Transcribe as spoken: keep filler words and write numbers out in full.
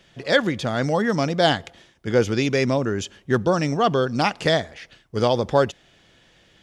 every time or your money back. Because with eBay Motors, you're burning rubber, not cash. With all the parts